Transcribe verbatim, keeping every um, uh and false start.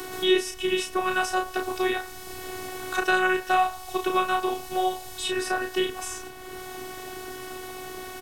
イエス・キリストがなさったことや語られた言葉なども記されています。